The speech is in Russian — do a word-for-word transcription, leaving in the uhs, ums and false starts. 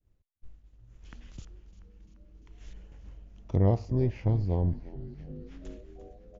красный шазам